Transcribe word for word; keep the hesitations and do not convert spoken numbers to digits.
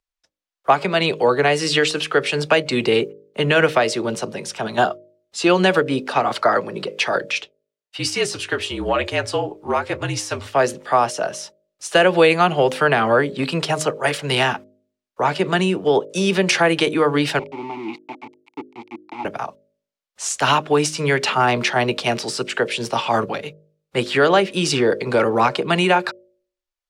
Rocket Money organizes your subscriptions by due date and notifies you when something's coming up, so you'll never be caught off guard when you get charged. If you see a subscription you want to cancel, Rocket Money simplifies the process. Instead of waiting on hold for an hour, you can cancel it right from the app. Rocket Money will even try to get you a refund for the money you spent about. Stop wasting your time trying to cancel subscriptions the hard way. Make your life easier and go to rocket money dot com.